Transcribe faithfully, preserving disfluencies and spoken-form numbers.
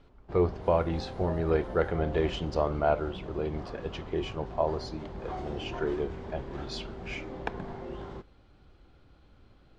Both bodies formulate recommendations on matters relating to educational policy, administrative, and research.